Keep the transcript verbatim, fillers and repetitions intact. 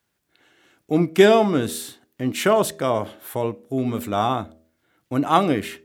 Om Kirmes en kjørskar folk brume flare, og Angisch